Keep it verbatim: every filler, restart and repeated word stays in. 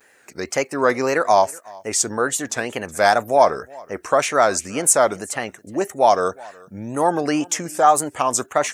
They take the regulator off, they submerge their tank in a vat of water. They pressurize the inside of the tank with water, normally two thousand pounds of pressure.